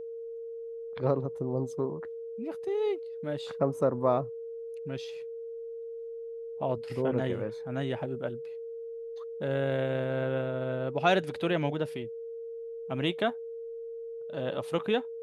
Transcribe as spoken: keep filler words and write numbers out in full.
غلط، المنصور. يا اختي. ماشي. خمسة أربعة. ماشي. حاضر، دورك يا عينيا باشا. عينيا يا حبيب قلبي. أه... بحيرة فيكتوريا موجودة فين؟ أمريكا، أه... أفريقيا،